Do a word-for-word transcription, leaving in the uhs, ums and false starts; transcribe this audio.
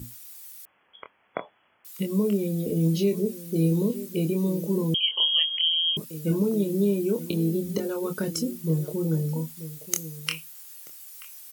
Emmunyeenye enjeru emu eri mu nkulungo. Emmunyeenye eyo eri ddala wakati mu nkulungo.